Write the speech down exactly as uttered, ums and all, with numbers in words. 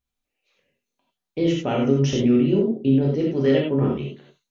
És part d'un senyoriu i no té poder econòmic.